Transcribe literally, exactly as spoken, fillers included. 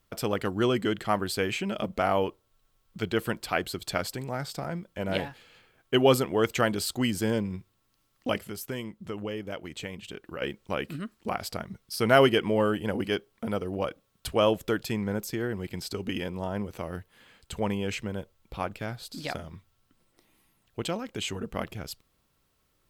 to like a really good conversation about the different types of testing last time. And yeah. I, it wasn't worth trying to squeeze in like this thing, the way that we changed it, right? Like mm-hmm. last time. So now we get more, you know, we get another, what, twelve, thirteen minutes here, and we can still be in line with our twenty-ish minute podcast. Yep. So, which I like the shorter podcast.